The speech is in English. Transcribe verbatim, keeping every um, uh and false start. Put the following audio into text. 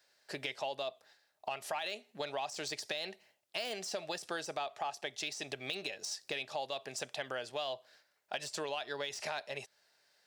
could get called up on Friday when rosters expand, and some whispers about prospect Jason Dominguez getting called up in September as well. I just threw a lot your way, Scott. Any